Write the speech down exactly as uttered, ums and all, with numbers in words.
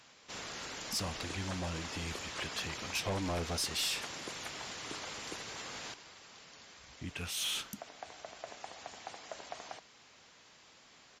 So, dann gehen wir mal in die Bibliothek und schauen mal, was ich, wie das